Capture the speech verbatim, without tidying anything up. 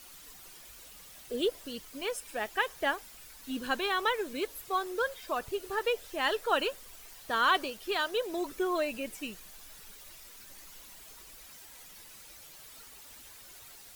এই ফিটনেস ট্র্যাকারটা কিভাবে আমার হৃদস্পন্দন সঠিকভাবে খেয়াল করে তা দেখে আমি মুগ্ধ হয়ে গেছি।